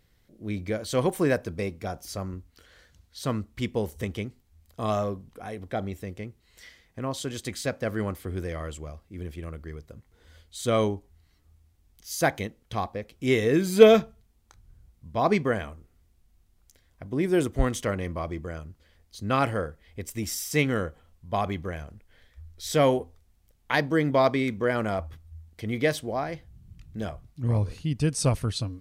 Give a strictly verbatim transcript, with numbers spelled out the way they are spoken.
we got, so hopefully that debate got some some people thinking. Uh, it got me thinking. And also just accept everyone for who they are as well, even if you don't agree with them. So, second topic is uh, Bobby Brown. I believe there's a porn star named Bobby Brown. It's not her. It's the singer Bobby Brown. So, I bring Bobby Brown up. Can you guess why? No. Well, probably. He did suffer some